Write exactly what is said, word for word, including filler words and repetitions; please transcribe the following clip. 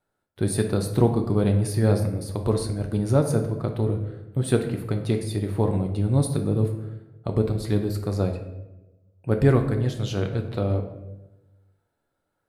То есть это, строго говоря, не связано с вопросами организации адвокатуры, но все-таки в контексте реформы девяностых годов об этом следует сказать. Во-первых, конечно же, это